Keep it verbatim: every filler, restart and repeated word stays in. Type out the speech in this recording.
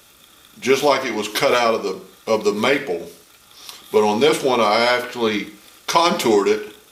just like it was cut out of the of the maple. But on this one I actually contoured it